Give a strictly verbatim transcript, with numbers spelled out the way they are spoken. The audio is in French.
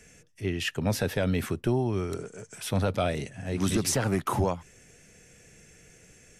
Et je commence à faire mes photos euh, sans appareil. Avec Vous observez yeux. Quoi ?